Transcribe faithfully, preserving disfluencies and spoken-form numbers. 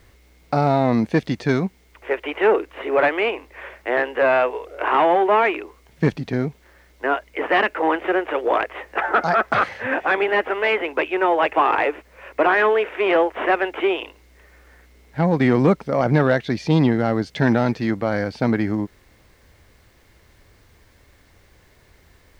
Um, fifty-two. fifty-two. See what I mean? And uh, how old are you? fifty-two. Now, is that a coincidence or what? I, I mean, that's amazing. But, you know, like five. But I only feel seventeen. How old do you look, though? I've never actually seen you. I was turned on to you by uh, somebody who